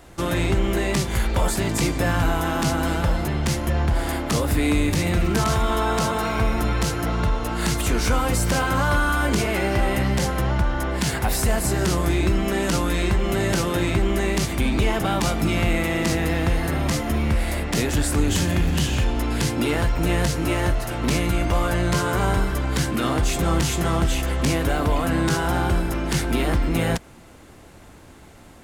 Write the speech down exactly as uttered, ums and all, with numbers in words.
Руины после тебя, кофе и вино в чужой стране, а в сердце руины, руины, руины и небо в огне. Ты же слышишь? Нет, нет, нет, мне не больно. Ночь, ночь, ночь, недовольна. Нет, нет.